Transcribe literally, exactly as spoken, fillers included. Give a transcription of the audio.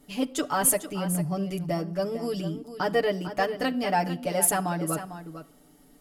ಹೆಚ್ಚು ಆಸಕ್ತಿಯನ್ನು ಹೊಂದಿದ್ದ ಗಂಗೂಲಿ ಅದರಲ್ಲಿ ತಂತ್ರಜ್ಞರಾಗಿ ಕೆಲಸ ಮಾಡುವ